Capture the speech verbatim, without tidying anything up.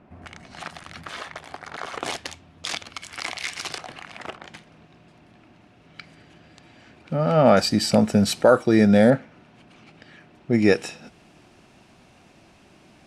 Oh, I see something sparkly in there. We get